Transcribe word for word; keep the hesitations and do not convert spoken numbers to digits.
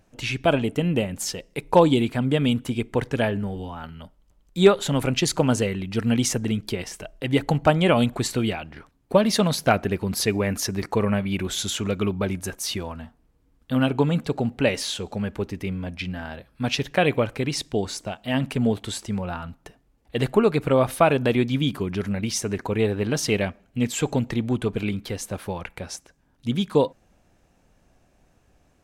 anticipare le tendenze e cogliere i cambiamenti che porterà il nuovo anno. Io sono Francesco Maselli, giornalista dell'Inchiesta, e vi accompagnerò in questo viaggio. Quali sono state le conseguenze del coronavirus sulla globalizzazione? È un argomento complesso, come potete immaginare, ma cercare qualche risposta è anche molto stimolante. Ed è quello che prova a fare Dario Di Vico, giornalista del Corriere della Sera, nel suo contributo per l'Inchiesta Forecast. Di Vico